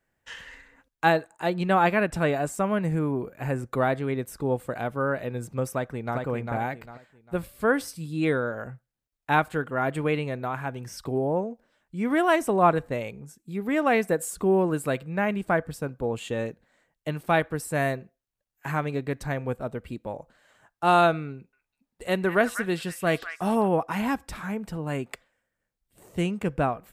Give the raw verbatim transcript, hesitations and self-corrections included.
I, I, you know, I gotta tell you, as someone who has graduated school forever and is most likely not likely going not, back, not, not. the first year after graduating and not having school, you realize a lot of things. You realize that school is like ninety-five percent bullshit and five percent having a good time with other people. Um, and the rest of it is just like, oh, I have time to like think about